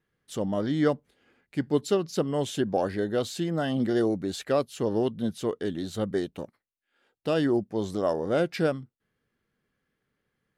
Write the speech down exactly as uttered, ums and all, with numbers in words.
so Marijo, ki pod srcem nosi Božjega sina in gre obiskat sorodnico Elizabeto. Ta ji v pozdrav reče: